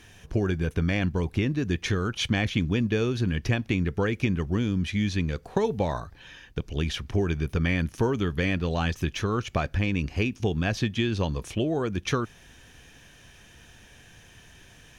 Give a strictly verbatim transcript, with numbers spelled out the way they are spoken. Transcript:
Reported that the man broke into the church, smashing windows and attempting to break into rooms using a crowbar. The police reported that the man further vandalized the church by painting hateful messages on the floor of the church.